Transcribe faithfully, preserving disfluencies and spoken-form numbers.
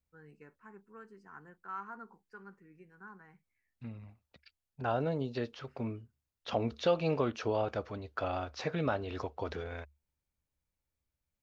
이게 팔이 부러지지 않을까 하는 걱정은 들기는 하네. 음, 나는 이제 조금 정적인 걸 좋아하다 보니까 책을 많이 읽었거든.